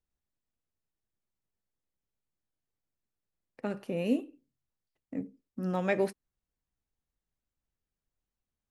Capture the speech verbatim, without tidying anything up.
Ok. No me gusta.